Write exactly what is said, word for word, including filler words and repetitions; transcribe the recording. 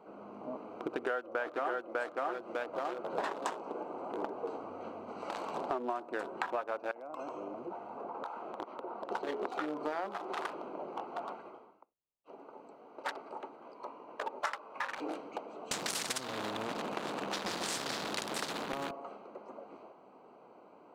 Put the guards back on. Guards back on. Back on. Unlock your blackout tag on. Take the shields on.